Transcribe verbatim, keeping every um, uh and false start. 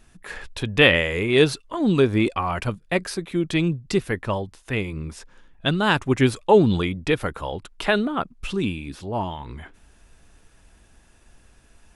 today is only the art of executing difficult things, and that which is only difficult cannot please long.